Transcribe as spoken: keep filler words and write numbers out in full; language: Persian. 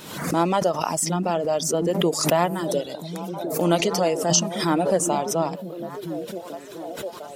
محمد آقا اصلا برادرزاده دختر نداره. اونا که طایفه‌شون همه پسرزا هن.